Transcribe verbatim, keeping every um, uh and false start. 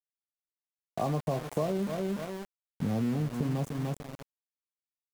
انا توقعي يعني ممكن مثلا مثلا